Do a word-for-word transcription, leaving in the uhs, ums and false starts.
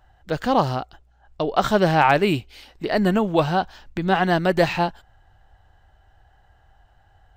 ذكرها أو أخذها عليه، لأن نوه بمعنى مدح